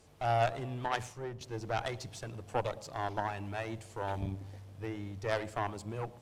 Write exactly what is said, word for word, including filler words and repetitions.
Uh, in my fridge, there's about eighty percent of the products are lion-made from the dairy farmer's milk